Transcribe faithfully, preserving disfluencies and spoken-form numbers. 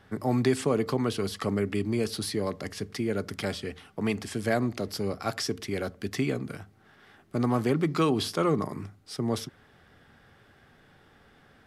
Om det förekommer så, så kommer det bli mer socialt accepterat och kanske, om inte förväntat, så accepterat beteende. Men om man väl blir ghostad av någon så måste